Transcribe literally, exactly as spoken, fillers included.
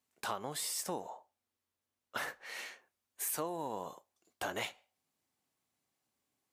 楽しそう。そうだね。